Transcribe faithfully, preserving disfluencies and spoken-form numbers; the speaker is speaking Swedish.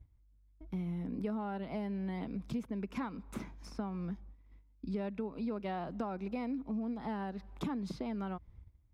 Jag har en kristen bekant som gör yoga dagligen, och hon är kanske en av de